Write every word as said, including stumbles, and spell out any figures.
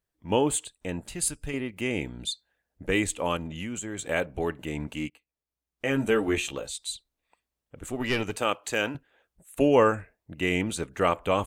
Most anticipated games based on users at BoardGameGeek and their wish lists. Before we get into the top ten, four games have dropped off